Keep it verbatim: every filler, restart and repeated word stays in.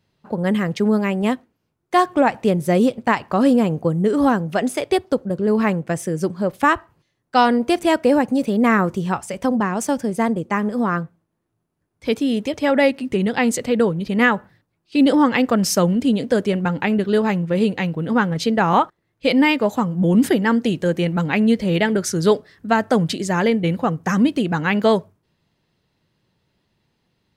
của Ngân hàng Trung ương Anh nhé. Các loại tiền giấy hiện tại có hình ảnh của nữ hoàng vẫn sẽ tiếp tục được lưu hành và sử dụng hợp pháp. Còn tiếp theo kế hoạch như thế nào thì họ sẽ thông báo sau thời gian để tang nữ hoàng. Thế thì tiếp theo đây kinh tế nước Anh sẽ thay đổi như thế nào? Khi nữ hoàng Anh còn sống thì những tờ tiền bằng Anh được lưu hành với hình ảnh của nữ hoàng ở trên đó. Hiện nay có khoảng bốn phẩy năm tỷ tờ tiền bằng Anh như thế đang được sử dụng và tổng trị giá lên đến khoảng tám mươi tỷ bảng Anh cơ.